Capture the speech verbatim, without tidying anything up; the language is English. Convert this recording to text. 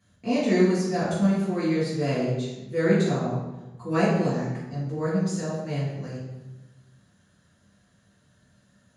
Andrew was about twenty-four years of age, very tall, quite black, and bore himself manfully.